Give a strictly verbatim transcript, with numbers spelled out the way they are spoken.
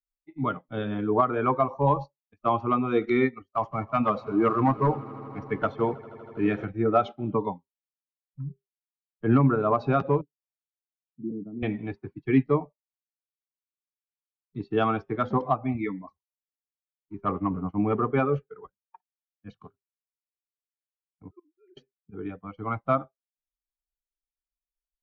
Bueno, en lugar de localhost, estamos hablando de que nos estamos conectando al servidor remoto, en este caso sería ejercicio dash punto com. El nombre de la base de datos viene también en este ficherito y se llama en este caso admin-bajo. Quizá los nombres no son muy apropiados, pero bueno, es correcto. Debería poderse conectar.